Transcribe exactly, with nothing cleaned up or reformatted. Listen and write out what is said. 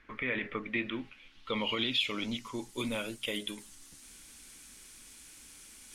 développé à l'époque d'Edo comme relais sur le Nikkō Onari Kaidō.